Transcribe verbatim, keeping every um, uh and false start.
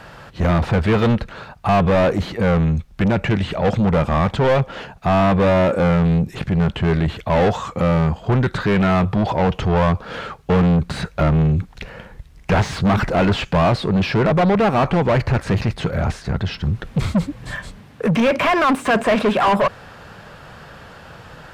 Ja, verwirrend, aber ich ähm, bin natürlich auch Moderator, aber ähm, ich bin natürlich auch äh, Hundetrainer, Buchautor und ähm, das macht alles Spaß und ist schön, aber Moderator war ich tatsächlich zuerst, ja, das stimmt. Wir kennen uns tatsächlich auch.